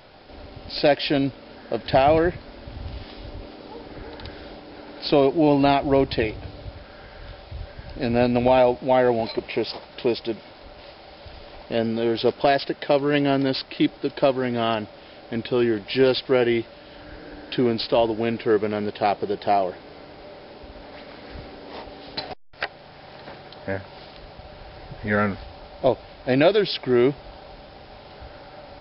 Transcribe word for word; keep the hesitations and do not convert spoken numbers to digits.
section of tower so it will not rotate, and then the wire won't get twisted. And there's a plastic covering on this. Keep the covering on until you're just ready to install the wind turbine on the top of the tower. Yeah. You're on. Oh, another screw